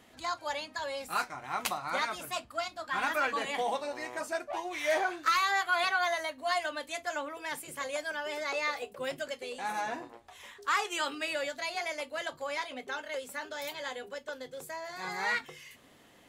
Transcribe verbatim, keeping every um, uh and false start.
Ya cuarenta veces. Ah, caramba. Ya te hice el cuento, caramba. Ana, pero el despojo te lo tienes que hacer tú, vieja. Ah, me cogieron el lenguaje y lo metí en los blumes así, saliendo una vez de allá, el cuento que te hice. Ajá. Ay, Dios mío, yo traía el lenguaje y los collares y me estaban revisando allá en el aeropuerto donde tú sabes. Ajá.